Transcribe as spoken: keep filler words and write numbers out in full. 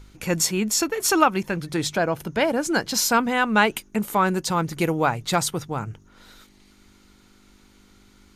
kids' heads. So that's a lovely thing to do straight off the bat, isn't it? Just somehow make and find the time to get away, just with one.